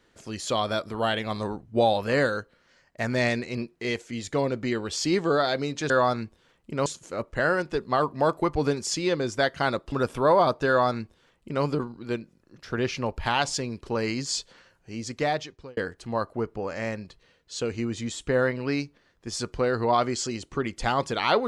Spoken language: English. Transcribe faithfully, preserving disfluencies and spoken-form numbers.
definitely saw that the writing on the wall there. And then in, if he's going to be a receiver, I mean, just on, you know, apparent that Mark, Mark Whipple didn't see him as that kind of to throw out there on, you know, the the traditional passing plays. He's a gadget player to Mark Whipple, and so he was used sparingly. This is a player who obviously is pretty talented. I would